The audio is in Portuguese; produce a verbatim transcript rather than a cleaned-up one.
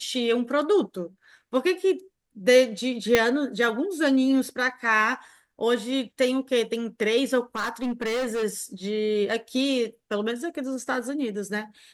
investir em um produto? Por que que de, de, de, ano, de alguns aninhos para cá, hoje tem o quê? Tem três ou quatro empresas de aqui, pelo menos aqui dos Estados Unidos, né?